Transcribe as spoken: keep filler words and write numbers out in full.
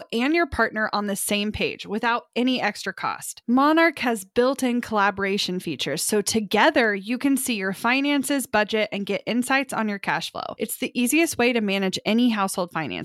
and your partner on the same page without any extra cost. Monarch has built-in collaboration features, so together you can see your finances, budget, and get insights on your cash flow. It's the easiest way to manage any household finance.